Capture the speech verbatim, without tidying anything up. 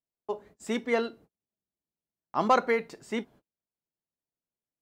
CPL, Amberpet C